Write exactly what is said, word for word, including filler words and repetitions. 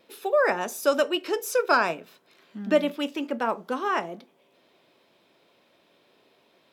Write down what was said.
for us so that we could survive. Mm. But if we think about God,